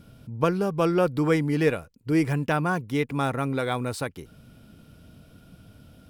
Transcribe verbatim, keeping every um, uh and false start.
बल्ल बल्ल दुवै मिलेर दुई घन्टामा गेटमा रङ लगाउन सके।